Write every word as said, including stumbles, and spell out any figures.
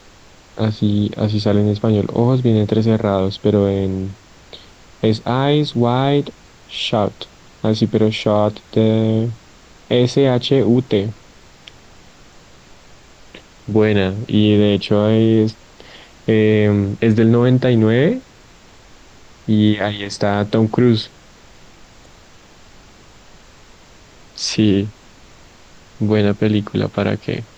Así, así sale en español. Ojos bien entrecerrados, pero en... Es eyes wide shut. Así, pero shut de S H U T. Buena. Y de hecho es, em, es del noventa y nueve y ahí está Tom Cruise. Sí, buena película, ¿para qué?